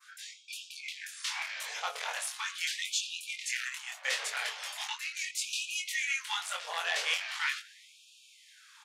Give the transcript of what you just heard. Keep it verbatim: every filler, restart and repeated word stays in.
I've got a spike energy in Judy at bedtime. Holding you teeny duty once upon a hate crime.